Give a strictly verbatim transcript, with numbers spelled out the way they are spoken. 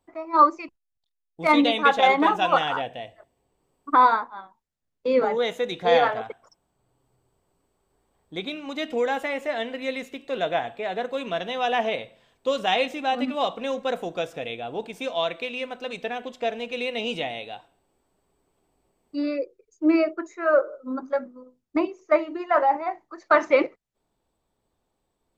उसी उसी टाइम पे शाहरुख खान सामने आ जाता है। हाँ हाँ ये तो वो ऐसे दिखाया था। लेकिन मुझे थोड़ा सा ऐसे अनरियलिस्टिक तो लगा कि अगर कोई मरने वाला है तो जाहिर सी बात है कि वो अपने ऊपर फोकस करेगा, वो किसी और के लिए मतलब इतना कुछ करने के लिए नहीं जाएगा। ये इसमें कुछ मतलब नहीं सही भी लगा है कुछ परसेंट,